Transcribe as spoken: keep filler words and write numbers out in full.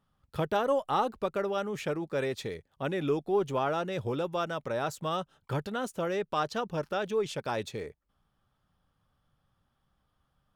ખટારો આગ પકડવાનું શરૂ કરે છે અને લોકો જ્વાળાને હોલવવાના પ્રયાસમાં ઘટનાસ્થળે પાછા ફરતા જોઈ શકાય છે.